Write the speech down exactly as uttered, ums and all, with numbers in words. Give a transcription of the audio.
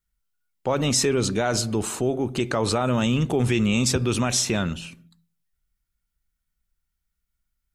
Podem ser os gases do fogo que causaram a inconveniência dos marcianos.